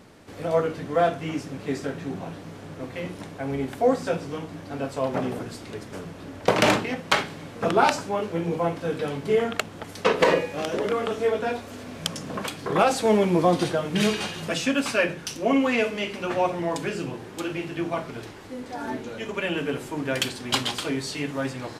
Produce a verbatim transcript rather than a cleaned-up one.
in order to grab these in case they're too hot. Okay? And we need four sets of them, and that's all we need for this experiment. Okay? The last one, we'll move on to down here. Uh, everyone's okay with that? The last one we'll move on to down here. I should have said one way of making the water more visible would have been to do what with it? Food dye. You could put in a little bit of food dye just to begin with, so you see it rising up.